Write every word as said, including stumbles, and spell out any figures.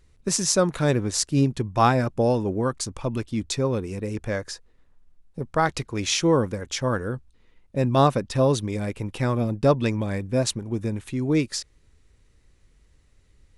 This is some kind of a scheme to buy up all the works of public utility at Apex. They're practically sure of their charter, and Moffat tells me I can count on doubling my investment within a few weeks.